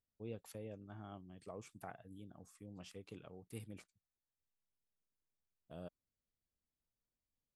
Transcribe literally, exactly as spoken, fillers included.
وهي كفاية إنها ما يطلعوش متعقدين أو فيهم مشاكل أو تهمل.